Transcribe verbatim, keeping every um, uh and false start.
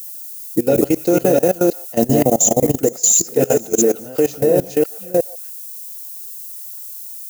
Il abriterait un immense complexe souterrain de l'ère Brejnev.